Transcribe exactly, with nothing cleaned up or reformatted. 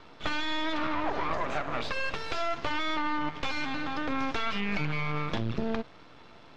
Lord have mercy.